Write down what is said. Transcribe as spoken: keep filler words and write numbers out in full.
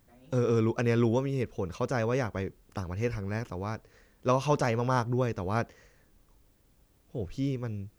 เออเออรู้อันนี้รู้ว่ามีเหตุผลเข้าใจว่าอยากไปต่างประเทศครั้งแรกแต่ว่าเราก็เข้าใจมากๆด้วยแต่ว่าโหพี่มัน